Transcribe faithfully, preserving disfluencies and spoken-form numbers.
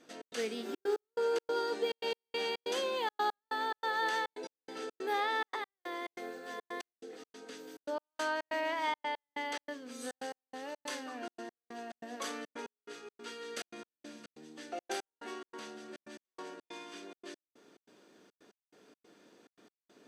But you be on my mind forever.